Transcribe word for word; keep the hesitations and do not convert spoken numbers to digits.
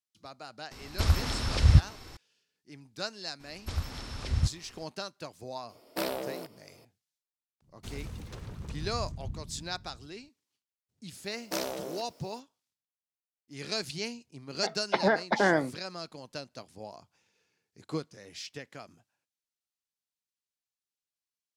Bah, bah, bah. Et là, Vince me regarde, il me donne la main, il me dit, je suis content de te revoir. Tu sais, mais... OK. Puis là, on continue à parler. Il fait trois pas. Il revient, il me redonne la main. Je suis vraiment content de te revoir. Écoute, j'étais comme...